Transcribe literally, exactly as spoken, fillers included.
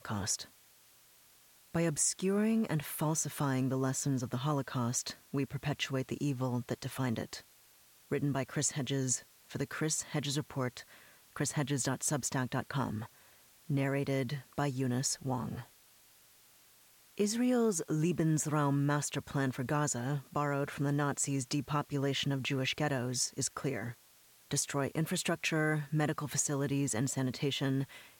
Holocaust. By obscuring and falsifying the lessons of the Holocaust, we perpetuate the evil that defined it. Written by Chris Hedges for the Chris Hedges Report, chris hedges dot substack dot com. Narrated by Eunice Wong. Israel's Lebensraum master plan for Gaza, borrowed from the Nazis' depopulation of Jewish ghettos, is clear. Destroy infrastructure, medical facilities, and sanitation,